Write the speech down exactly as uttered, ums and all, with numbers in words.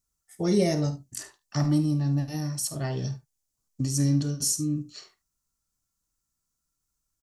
Foi ela, a menina, né, a Soraya, dizendo assim,